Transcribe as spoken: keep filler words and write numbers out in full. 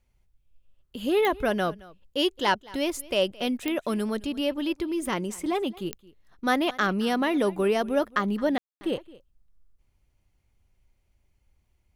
হেৰা প্ৰণৱ, এই ক্লাবটোৱে ষ্টেগ এণ্ট্ৰিৰ অনুমতি দিয়ে বুলি তুমি জানিছিলা নেকি? মানে আমি আমাৰ লগৰীয়াবোৰক আনিব নালাগে?